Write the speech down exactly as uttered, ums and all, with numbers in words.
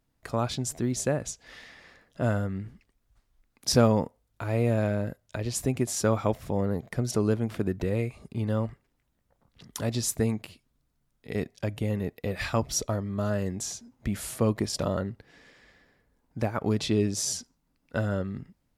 Colossians three says. Um, so I, uh, I just think it's so helpful when it comes to living for the day, you know. I just think it, again, it, it helps our minds be focused on that which is, um,